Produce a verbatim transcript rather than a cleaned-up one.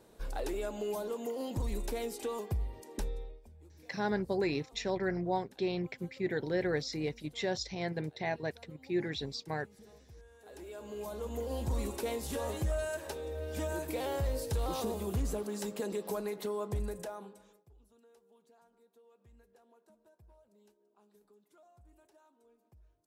Common belief, children won't gain computer literacy if you just hand them tablet computers and smart.